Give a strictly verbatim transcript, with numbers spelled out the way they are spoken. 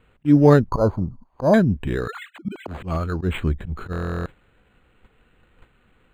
You weren't present then, dearest. Does not richly concur.